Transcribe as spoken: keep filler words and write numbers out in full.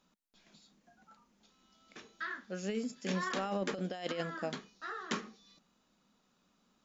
жизнь станислава бондаренко